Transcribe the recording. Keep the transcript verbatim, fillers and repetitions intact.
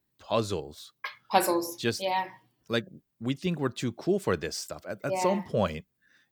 puzzles. Puzzles. Just yeah. like we think we're too cool for this stuff. At, at yeah. some point,